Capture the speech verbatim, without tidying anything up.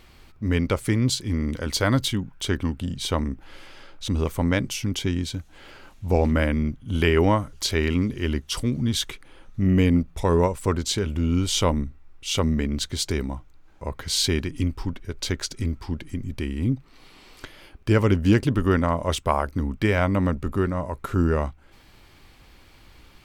Men der findes en alternativ teknologi, som, som hedder formandsyntese, hvor man laver talen elektronisk, men prøver at få det til at lyde som, som menneskestemmer, og kan sætte input, tekstinput ind i det, ikke? Der, hvor det virkelig begynder at sparke nu, det er, når man begynder at køre